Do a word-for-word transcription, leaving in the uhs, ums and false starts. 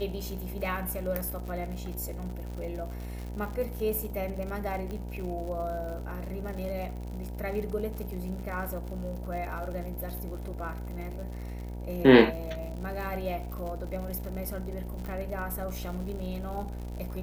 e dici ti fidanzi allora stop alle amicizie, non per quello, ma perché si tende magari di più uh, a rimanere tra virgolette chiusi in casa o comunque a organizzarsi col tuo partner e mm. magari ecco dobbiamo risparmiare i soldi per comprare casa, usciamo di meno e quindi